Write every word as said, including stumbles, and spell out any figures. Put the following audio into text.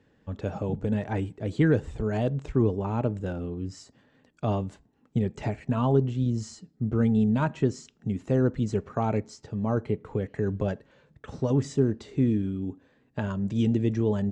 to hope. And I, I, I hear a thread through a lot of those of, you know, technologies bringing not just new therapies or products to market quicker, but closer to um, the individual and